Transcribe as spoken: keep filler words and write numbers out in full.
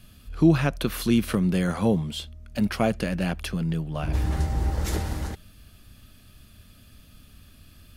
who had to flee from their homes and try to adapt to a new life.